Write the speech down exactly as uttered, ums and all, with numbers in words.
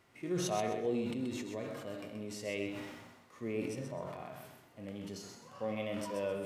computer side, all you do is you right click and you say create zip archive, and then you just bring it into